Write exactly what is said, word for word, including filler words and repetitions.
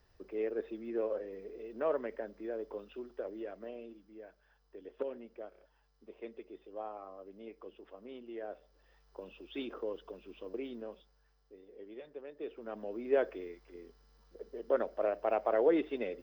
porque he recibido eh, enorme cantidad de consultas vía mail, vía telefónica, de gente que se va a venir con sus familias, con sus hijos, con sus sobrinos. Eh, evidentemente es una movida que, que bueno, para, para Paraguay es inédita.